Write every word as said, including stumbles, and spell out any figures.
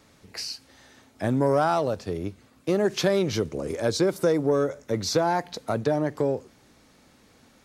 and morality interchangeably, as if they were exact, identical